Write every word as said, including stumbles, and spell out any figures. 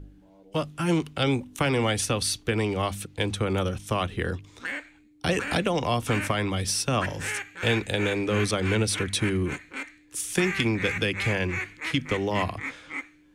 Well, I'm I'm finding myself spinning off into another thought here. I, I don't often find myself, and, and then those I minister to, thinking that they can keep the law.